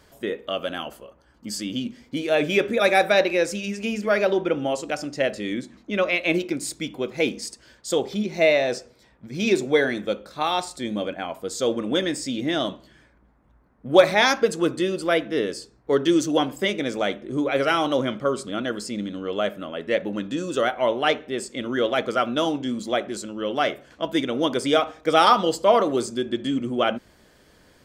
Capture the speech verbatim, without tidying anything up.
fit of an alpha. You see, he he uh, he appeared like I've had to guess. He's he's right, got a little bit of muscle, got some tattoos, you know, and, and he can speak with haste. So he has he is wearing the costume of an alpha. So when women see him, what happens with dudes like this, or dudes who I'm thinking is like who, because I don't know him personally, I've never seen him in real life and all like that. But when dudes are are like this in real life, because I've known dudes like this in real life, I'm thinking of one because he because I almost thought it was the, the dude who I.